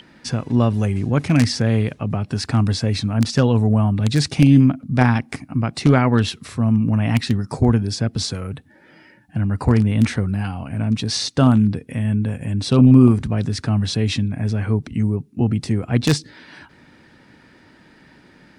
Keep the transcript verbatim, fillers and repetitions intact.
So, love lady, what can I say about this conversation? I'm still overwhelmed. I just came back about two hours from when I actually recorded this episode, and I'm recording the intro now, and I'm just stunned and and so moved by this conversation, as I hope you will, will be too. I just...